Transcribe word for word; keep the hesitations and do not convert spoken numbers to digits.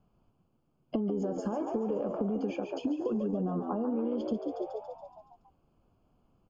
In dieser Zeit wurde er politisch aktiv und übernahm allmählich die